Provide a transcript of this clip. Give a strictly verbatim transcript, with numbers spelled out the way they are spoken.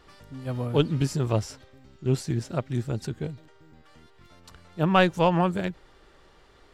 Jawohl. Und ein bisschen was Lustiges abliefern zu können. Ja, Mike, warum haben wir ein